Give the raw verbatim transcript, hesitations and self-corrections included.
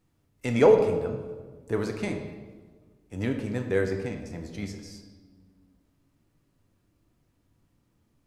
In the Old Kingdom, there was a king. In the New Kingdom, there is a king. His name is Jesus.